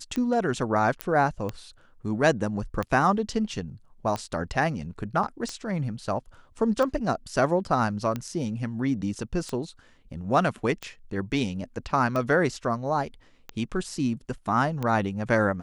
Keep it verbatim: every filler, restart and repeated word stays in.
two letters arrived for Athos, who read them with profound attention, whilst D'Artagnan could not restrain himself from jumping up several times on seeing him read these epistles, in one of which, there being at the time a very strong light, he perceived the fine writing of Aramis.